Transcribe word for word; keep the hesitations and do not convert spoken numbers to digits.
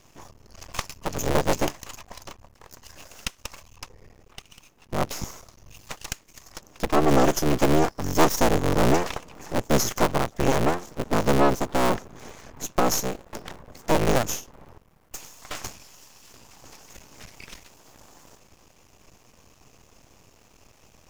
Όπως βλέπετε, και πάμε να ρίξουμε και μια δεύτερη γουρούμι, επίσης κάπου πλήμα, να δούμε αν θα το σπάσει τελείως.